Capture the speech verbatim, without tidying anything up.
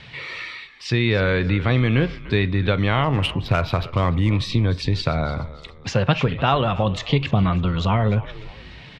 Tu sais, euh, des vingt minutes, des, des demi-heures, moi je trouve que ça, ça se prend bien aussi, là, tu sais, ça... Ça dépend de quoi il parle, là, avoir du kick pendant deux heures, là.